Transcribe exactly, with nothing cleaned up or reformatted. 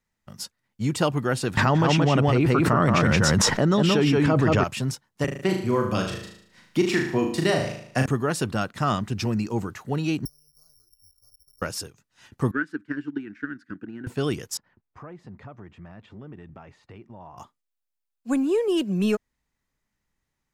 You tell Progressive how much you want to pay for car insurance, and they'll show you coverage options that fit your budget. Get your quote today at Progressive dot com to join the over twenty-eight million Progressive. Progressive Casualty Insurance Company and Affiliates. Price and coverage match limited by state law. When you need meal